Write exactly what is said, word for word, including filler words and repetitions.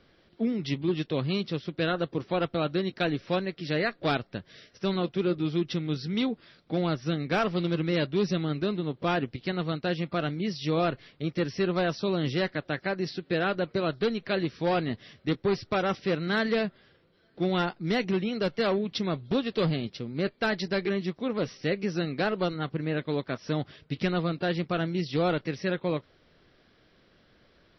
um de Blue de Torrente, superada por fora pela Dani Califórnia, que já é a quarta. Estão na altura dos últimos mil, com a Zangarva, número meia dúzia, mandando no páreo. Pequena vantagem para Miss Dior. Em terceiro vai a Solangeca, atacada e superada pela Dani Califórnia. Depois para a Fernalha, com a Meg Linda até a última, Blue de Torrente. Metade da grande curva segue Zangarva na primeira colocação. Pequena vantagem para Miss Dior, a terceira colocação.